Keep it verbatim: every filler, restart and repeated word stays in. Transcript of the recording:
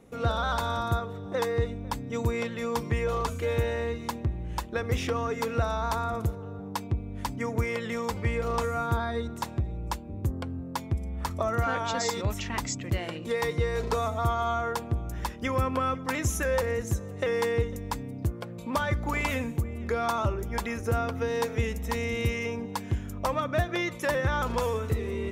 Love, hey, you will you be okay? Let me show you love. You will you be alright? Alright. Purchase your tracks today. Yeah, yeah, go hard. You are my princess, hey, my queen, girl. You deserve everything. Oh my baby, te amo.